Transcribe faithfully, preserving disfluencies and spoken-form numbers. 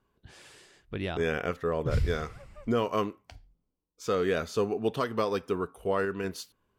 But yeah. Yeah, after all that, yeah. No, um, so yeah, so we'll talk about like the requirements